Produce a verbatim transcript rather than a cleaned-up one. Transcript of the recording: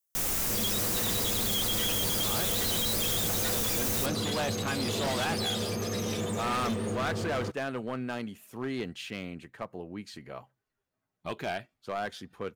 When's the last time you saw that happen? Um, well, actually, I was down to one ninety-three and change a couple of weeks ago. Okay. So I actually put